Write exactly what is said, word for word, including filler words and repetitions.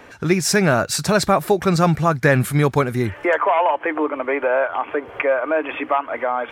lead singer. So tell us about Falklands Unplugged then, from your point of view. Yeah, quite a lot of people are going to be there. I think uh, emergency banter guys